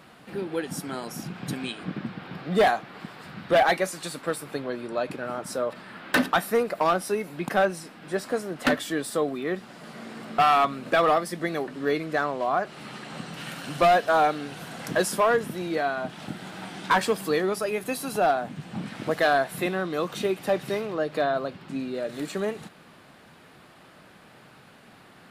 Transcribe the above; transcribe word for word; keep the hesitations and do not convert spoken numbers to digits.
Look at what it smells to me. Yeah, but I guess it's just a personal thing whether you like it or not. So I think honestly, because just because the texture is so weird, um, that would obviously bring the rating down a lot. But um, as far as the uh, actual flavor goes, like if this was a like a thinner milkshake type thing, like uh, like the uh, Nutriment.